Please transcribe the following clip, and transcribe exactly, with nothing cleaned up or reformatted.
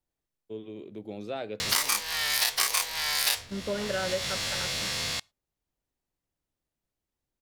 Do, do Gonzaga também? Não tô lembrando dessa praça.